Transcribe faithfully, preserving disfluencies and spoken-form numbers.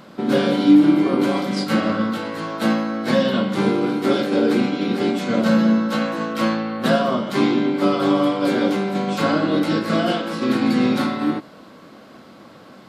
that you were once mine, and I'm doing what I really tried. Now I'm beating my heart out, trying to get back to you.